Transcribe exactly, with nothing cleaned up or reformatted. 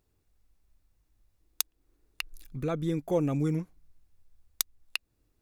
Blabien kon namuinu.